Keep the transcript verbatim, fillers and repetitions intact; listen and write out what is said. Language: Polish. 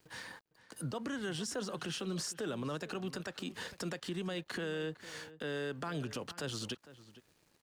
dobry reżyser z określonym stylem. Nawet jak robił ten taki, ten taki remake e, e, Bang Job też z